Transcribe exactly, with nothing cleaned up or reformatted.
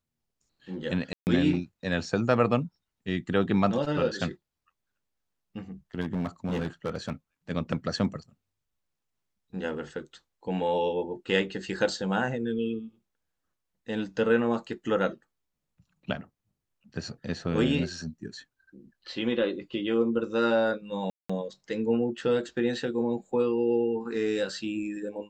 Ya. En, en Oye, el, en el Zelda, perdón, eh, creo que es más de no, dale, dale, exploración. sí. Ujú. Creo que es más como de Ya, exploración, de contemplación, perdón. ya, perfecto. Como que hay que fijarse más en el, en el terreno más que explorarlo. Claro, eso, eso en Oye, ese sentido, sí. sí, mira, es que yo en verdad no tengo mucha experiencia como en juegos eh, así de mundo